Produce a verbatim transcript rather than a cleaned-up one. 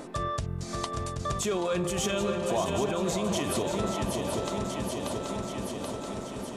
救恩之声广播中心制作。